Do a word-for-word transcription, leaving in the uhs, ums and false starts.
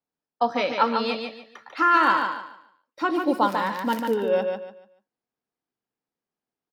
โอเคเอางี้ถ้าเท่าที่ครูฟังนะมันคือ